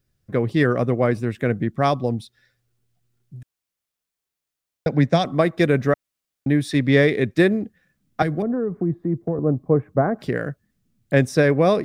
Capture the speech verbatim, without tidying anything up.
go here. Otherwise, there's going to be problems that we thought might get addressed in the new C B A. It didn't. I wonder if we see Portland push back here and say, well,